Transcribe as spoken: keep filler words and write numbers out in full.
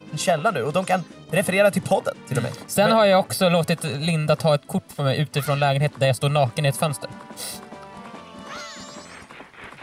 en källa nu och de kan referera till podden till och med. Sen Men... har jag också låtit Linda ta ett kort för mig utifrån lägenheten där jag står naken i ett fönster.